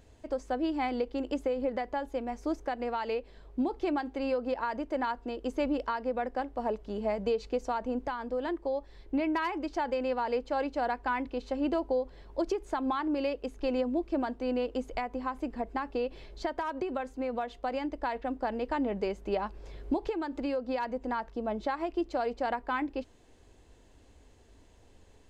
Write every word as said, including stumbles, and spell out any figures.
तो सभी हैं, लेकिन इसे हृदय तल से महसूस करने वाले मुख्यमंत्री योगी आदित्यनाथ ने इसे भी आगे बढ़कर पहल की है। देश के स्वाधीनता आंदोलन को निर्णायक दिशा देने वाले चौरी चौरा कांड के शहीदों को उचित सम्मान मिले, इसके लिए मुख्यमंत्री ने इस ऐतिहासिक घटना के शताब्दी वर्ष में वर्ष पर्यंत कार्यक्रम करने का निर्देश दिया। मुख्यमंत्री योगी आदित्यनाथ की मंशा है कि चौरी चौरा कांड के